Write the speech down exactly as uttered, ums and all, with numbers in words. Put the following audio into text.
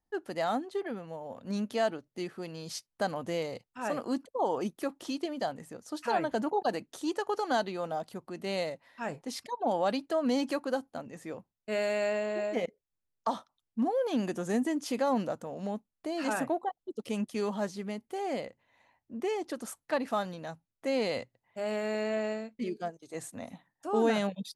グループでアンジュルムも人気あるっていう風に知ったので、そのはい。歌を一曲聴いてみたんですよ。そしたらはい。なんかどこかで聞いたことのあるような曲で、はい。で、しかも割と名曲だったんですよ。えで、あ、モーニングと全然違うんだと思って、で、ー、はい。そこからちょっと研究を始めて、で、ちょっとすっかりファンになって、えー、っていう感じですね。そうなん応援を